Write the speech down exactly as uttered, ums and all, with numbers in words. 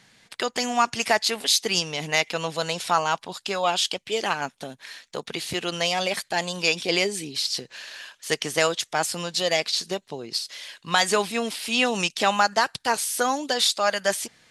Porque eu tenho um aplicativo streamer, né? Que eu não vou nem falar porque eu acho que é pirata. Então eu prefiro nem alertar ninguém que ele existe. Se você quiser, eu te passo no direct depois. Mas eu vi um filme que é uma adaptação da história da